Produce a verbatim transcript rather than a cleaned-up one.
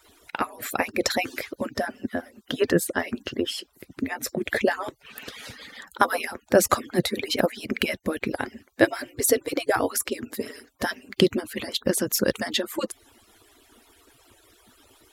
auf ein Getränk und dann äh, geht es eigentlich ganz gut klar. Aber ja, das kommt natürlich auf jeden Geldbeutel an. Wenn man ein bisschen weniger ausgeben will, dann geht man vielleicht besser zu Adventure Foods.